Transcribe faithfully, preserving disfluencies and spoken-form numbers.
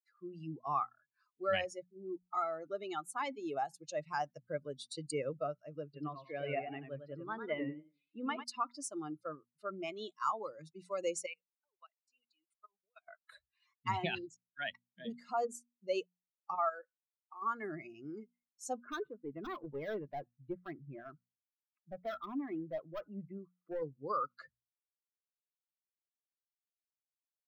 who you are. Whereas right. if you are living outside the U S, which I've had the privilege to do, both I've lived in Australia, Australia and I've lived, lived in London, London, you might talk to someone for, for many hours before they say, oh, what do you do for work? And yeah, right, right. because they are honoring subconsciously, they're not aware that that's different here, but they're honoring that what you do for work